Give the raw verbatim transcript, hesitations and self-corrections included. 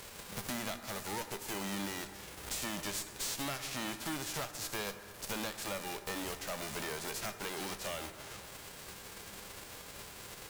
be that kind of rocket fuel you need to just smash you through the stratosphere to the next level in your travel videos, and it's happening all the time.